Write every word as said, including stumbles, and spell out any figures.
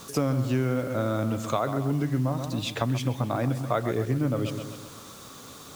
Gestern hier äh, eine Fragerunde gemacht. Ich kann mich noch an eine Frage erinnern, aber ich